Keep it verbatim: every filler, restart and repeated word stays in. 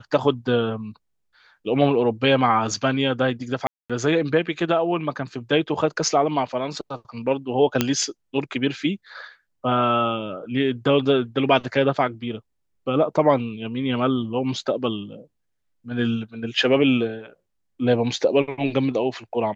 تاخد آم، الامم الاوروبيه مع اسبانيا، ده يديك دفعه زي امبابي كده. اول ما كان في بدايته وخد كاس العالم مع فرنسا، كان برضه هو كان ليه دور كبير فيه، ف ليه اداله ده- اداله بعد كده دفعه كبيره. فلا طبعا يمين يامال هو مستقبل، من ال... من الشباب اللي اللي هيبقى مستقبلهم جامد قوي في الكوره.